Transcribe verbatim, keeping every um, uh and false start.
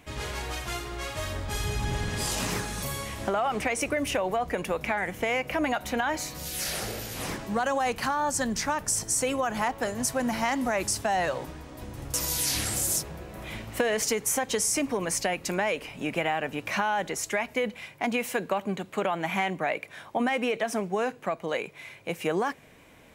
Hello, I'm Tracy Grimshaw. Welcome to A Current Affair. Coming up tonight... runaway cars and trucks. See what happens when the handbrakes fail. First, it's such a simple mistake to make. You get out of your car distracted and you've forgotten to put on the handbrake. Or maybe it doesn't work properly. If you're lucky...